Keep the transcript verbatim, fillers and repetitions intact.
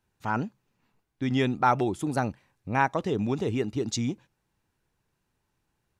phán. Tuy nhiên, bà bổ sung rằng Nga có thể muốn thể hiện thiện chí